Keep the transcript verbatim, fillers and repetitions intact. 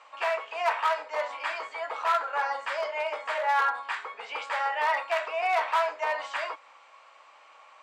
كاكي حيدر يزيد خضرا زيري زرع بجيش ترى كاكي حيدر شن